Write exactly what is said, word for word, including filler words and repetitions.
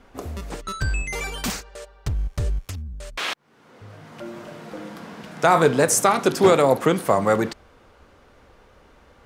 David, let's start the tour at our print farm where we